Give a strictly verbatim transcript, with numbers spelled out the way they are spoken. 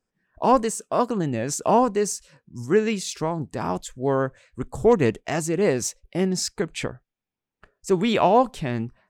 All this ugliness, all this really strong doubts were recorded as it is in Scripture. So we all can